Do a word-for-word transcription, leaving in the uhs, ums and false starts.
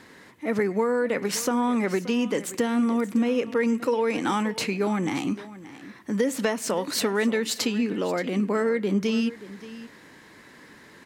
Every word, every song, every deed that's done, Lord, may it bring glory and honor to your name. This vessel surrenders to you, Lord, in word, in deed,